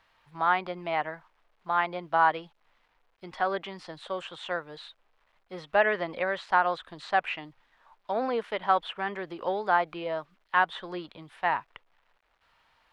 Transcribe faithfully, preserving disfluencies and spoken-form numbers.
mind and matter, mind and body, intelligence and social service, is better than Aristotle's conception only if it helps render the old idea obsolete in fact.